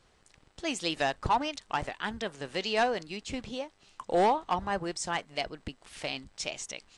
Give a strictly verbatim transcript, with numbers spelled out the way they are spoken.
Please leave a comment either under the video in YouTube here or on my website. That would be fantastic.